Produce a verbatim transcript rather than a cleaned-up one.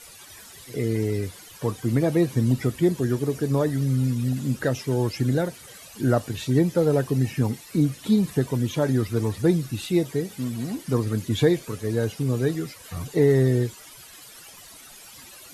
eh, por primera vez en mucho tiempo, yo creo que no hay un, un caso similar, la presidenta de la comisión y quince comisarios de los veintisiete, uh-huh. de los veintiséis, porque ella es uno de ellos, uh-huh. eh,